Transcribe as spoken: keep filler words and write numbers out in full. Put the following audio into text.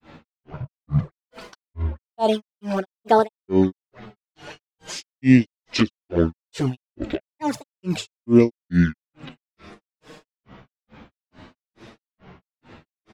Ready? Go there. He's just going to me. I don't think really.